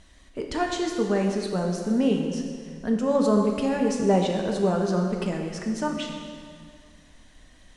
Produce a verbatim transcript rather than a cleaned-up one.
It touches the ways as well as the means, and draws on vicarious leisure as well as on vicarious consumption.